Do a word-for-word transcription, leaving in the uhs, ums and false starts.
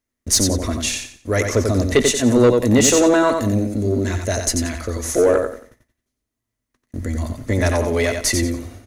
and some more punch. Right-click on the pitch envelope initial amount, and we'll map that to macro four. And bring, all, bring that all the way up to